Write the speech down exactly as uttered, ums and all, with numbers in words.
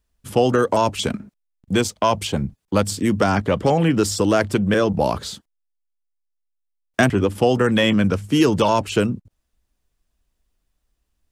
Folder option. This option lets you back up only the selected mailbox. Enter the folder name in the field option.